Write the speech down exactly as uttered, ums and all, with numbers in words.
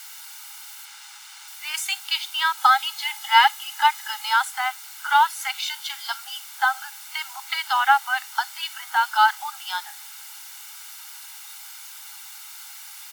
Racing किश्तियां पानी च ड्रैग गी घट्ट करने आस्तै क्रॉस सैक्शन च लम्मी, तंग ते मुट्टे तौरा पर अति वृत्ताकार होंदियां न।